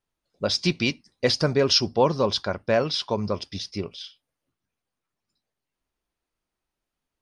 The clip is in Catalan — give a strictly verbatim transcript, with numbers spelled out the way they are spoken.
L'estípit és també el suport dels carpels com dels pistils.